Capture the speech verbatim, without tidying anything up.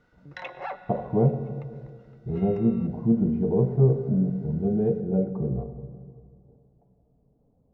Parfois, on ajoute du clou de girofle ou on omet l'alcool.